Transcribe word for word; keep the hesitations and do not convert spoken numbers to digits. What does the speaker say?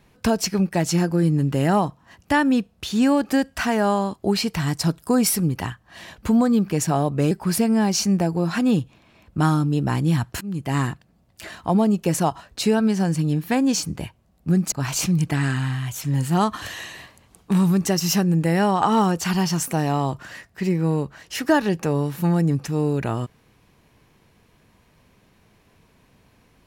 더 지금까지 하고 있는데요. 땀이 비 오듯 하여 옷이 다 젖고 있습니다. 부모님께서 매일 고생하신다고 하니 마음이 많이 아픕니다. 어머니께서 주현미 선생님 팬이신데 문자 하십니다 하시면서 문자 주셨는데요. 아, 잘하셨어요. 그리고 휴가를 또 부모님 두러